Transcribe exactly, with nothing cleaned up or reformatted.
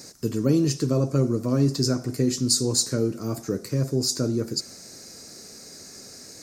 The deranged developer revised his application source code after a careful study of its